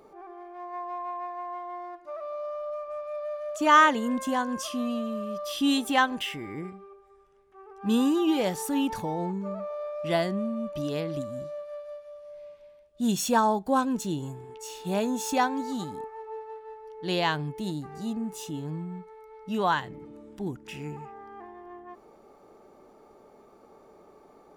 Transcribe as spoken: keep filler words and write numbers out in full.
嘉陵江曲曲江池，明月虽同人别离。一宵光景前相忆，两地阴晴愿不知。